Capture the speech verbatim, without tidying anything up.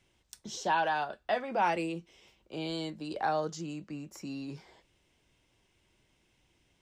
shout out everybody in the L G B T